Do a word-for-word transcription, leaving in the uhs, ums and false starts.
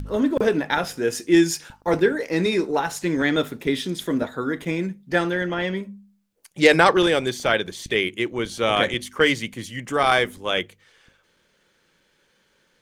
let me go ahead and ask this: Is are there any lasting ramifications from the hurricane down there in Miami? Yeah, not really on this side of the state. It was uh, okay. It's crazy because you drive like